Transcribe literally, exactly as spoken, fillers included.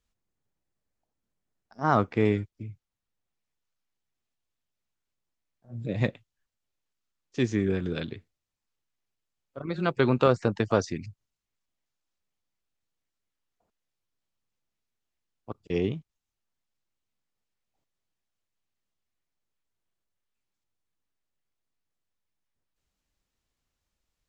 Ah, ok. Ok. Sí, sí, dale, dale. Para mí es una pregunta bastante fácil. Ok.